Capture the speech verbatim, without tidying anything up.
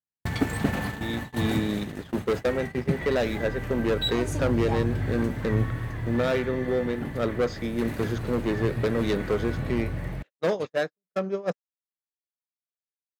Y, y supuestamente dicen que la hija se convierte también en, en, en una Iron Woman, algo así, entonces como que dice, bueno, y entonces que... No, o sea, es un cambio bastante